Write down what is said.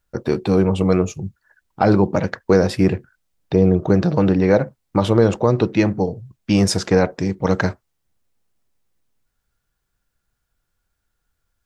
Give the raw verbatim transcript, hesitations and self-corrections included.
Te, te doy más o menos un, algo para que puedas ir teniendo en cuenta dónde llegar. Más o menos, ¿cuánto tiempo piensas quedarte por acá?